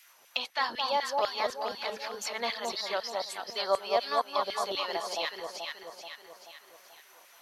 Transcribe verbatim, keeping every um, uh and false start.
Estas vías podían cumplir funciones religiosas, de gobierno o de celebración.